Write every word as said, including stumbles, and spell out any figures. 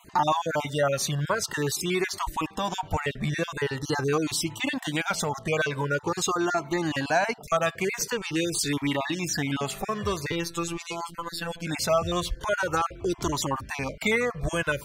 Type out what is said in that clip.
Ahora ya, sin más que decir, esto fue todo por el video del día de hoy. Si quieren que llegue a sortear alguna consola, denle like para que este video se viralice y los fondos de estos videos van a ser utilizados para dar otro sorteo. ¡Qué buena